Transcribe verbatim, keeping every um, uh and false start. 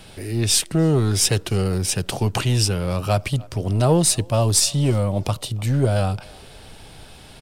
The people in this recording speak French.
Est-ce que cette, cette reprise rapide pour Nao, c'est pas aussi en partie dû à